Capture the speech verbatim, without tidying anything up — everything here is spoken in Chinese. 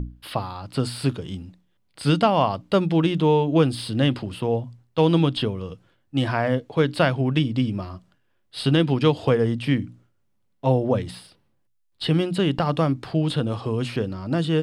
法这四个音。直到啊，邓布利多问史内普说：“都那么久了，你还会在乎莉莉吗？”史内普就回了一句 ：“Always。”前面这一大段铺陈的和弦啊，那些